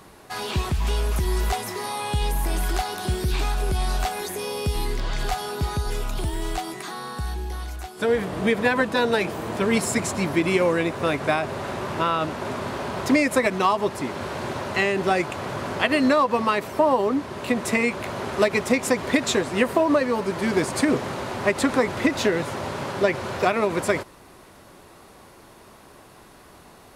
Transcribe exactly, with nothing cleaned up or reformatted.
So we've, we've never done like three sixty video or anything like that. Um, to me it's like a novelty. And like, I didn't know, but my phone can take, like it takes like pictures. Your phone might be able to do this too. I took like pictures, like, I don't know if it's like